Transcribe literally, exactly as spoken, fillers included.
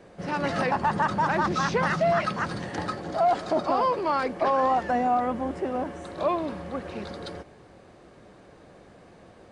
Tell us how to shut it. Oh. Oh, my God. Oh, aren't they horrible to us? Oh, wicked.